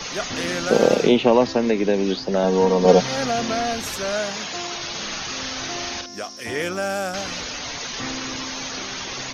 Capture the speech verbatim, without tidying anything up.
Ee, inşallah sen de gidebilirsin abi oralara. Ya ele